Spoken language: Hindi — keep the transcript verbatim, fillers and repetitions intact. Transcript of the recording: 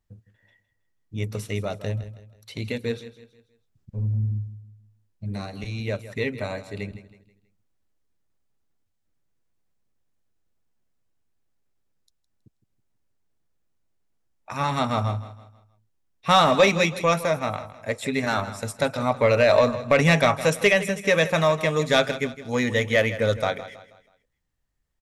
ये तो सही बात है। ठीक है फिर। हम्म, मनाली या फिर दार्जिलिंग। हाँ हाँ हाँ हाँ। हाँ वही वही थोड़ा सा, हाँ एक्चुअली हाँ, सस्ता कहाँ पड़ रहा है और बढ़िया कहाँ, सस्ते का सेंस क्या, वैसा ना हो कि हम लोग जा करके वही हो जाए कि यार ये गलत आ गए।